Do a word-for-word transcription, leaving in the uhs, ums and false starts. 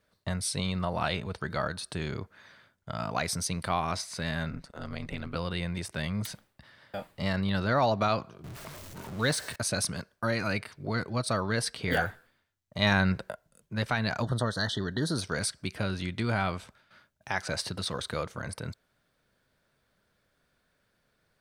and seeing the light with regards to uh, licensing costs and uh, maintainability and these things. Yep. And, you know, they're all about risk assessment, right? Like, wh- what's our risk here? Yeah. And they find that open source actually reduces risk because you do have access to the source code, for instance.